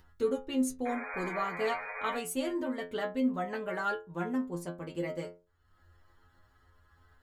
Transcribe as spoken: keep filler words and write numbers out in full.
துடுப்பின் ஸ்பூன் பொதுவாக அவை சேர்ந்துள்ள கிளப்பின் வண்ணங்களால் வண்ணம் பூசப்படுகிறது.